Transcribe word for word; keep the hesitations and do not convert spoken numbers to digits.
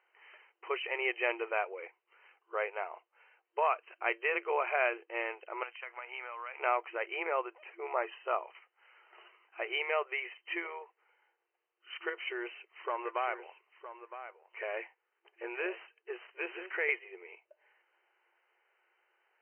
push any agenda that way right now. But I did go ahead, and I'm going to check my email right now because I emailed it to myself. I emailed these two scriptures from the Bible. From the Bible. Okay? And this is this is crazy to me.